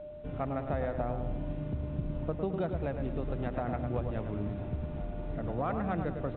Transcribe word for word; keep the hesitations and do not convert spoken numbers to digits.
Karena saya tahu petugas lab itu ternyata anak buahnya Bu Lisa. Dan one hundred percent